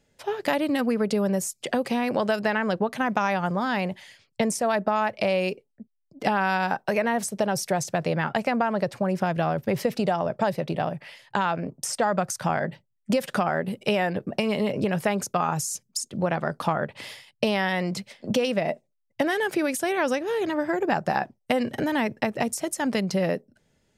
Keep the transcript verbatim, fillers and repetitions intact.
fuck, I didn't know we were doing this. Okay. Well, th- then I'm like, what can I buy online? And so I bought a, uh, like, and I was, then I was stressed about the amount. Like I bought like a twenty-five dollars, maybe fifty dollars, probably fifty dollars, um, Starbucks card, gift card, and, and, you know, thanks boss, whatever card, and gave it. And then a few weeks later, I was like, oh, I never heard about that. And and then I, I, I said something to